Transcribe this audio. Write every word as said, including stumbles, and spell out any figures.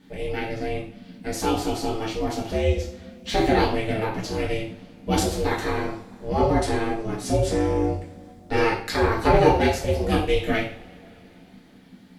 Wayne Magazine, and so, so, so much more. So please check it out when you get an opportunity. west simpson dot com. One more time, west simpson dot com. Coming up next week, we're going to be great.